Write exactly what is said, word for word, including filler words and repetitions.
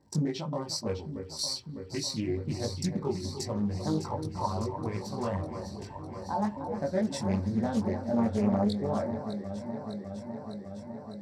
To make up our schedule race, this year he had difficulty telling the helicopter pilot where to land. Eventually he landed and I realized why.